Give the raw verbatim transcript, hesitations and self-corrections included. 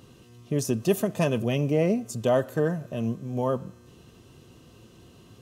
Here's a different kind of wenge. It's darker and more